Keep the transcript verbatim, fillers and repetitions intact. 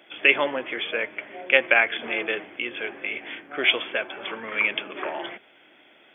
Stay home if you're sick. Get vaccinated. These are the crucial steps as we're moving into the fall.